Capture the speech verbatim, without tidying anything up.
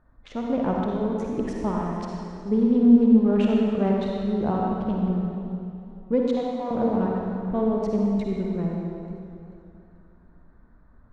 Shortly afterwards he expired, leaving universal regret throughout the kingdom. Rich and poor alike followed him to the grave.